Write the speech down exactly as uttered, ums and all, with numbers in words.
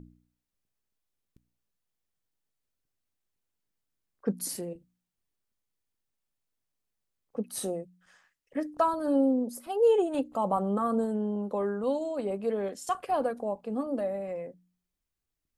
그치. 그치. 일단은 생일이니까 만나는 걸로 얘기를 시작해야 될 것 같긴 한데,